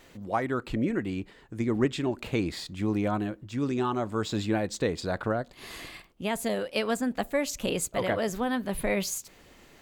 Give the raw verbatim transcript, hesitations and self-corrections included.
wider community the original case, Juliana Juliana versus United States. Is that correct? Yeah, so it wasn't the first case, but okay. It was one of the first